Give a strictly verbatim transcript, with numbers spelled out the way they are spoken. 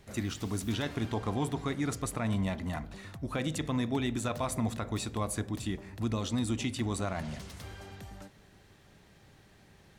чтобы избежать притока воздуха и распространения огня. Уходите по наиболее безопасному в такой ситуации пути. Вы должны изучить его заранее.